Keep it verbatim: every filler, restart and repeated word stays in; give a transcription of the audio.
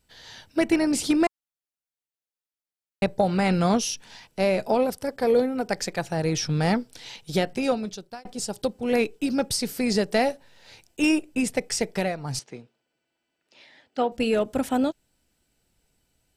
με την ενισχυμένη. Επομένως, ε, όλα αυτά καλό είναι να τα ξεκαθαρίσουμε, γιατί ο Μητσοτάκης αυτό που λέει ή με ψηφίζετε ή είστε ξεκρέμαστοι. Το οποίο προφανώς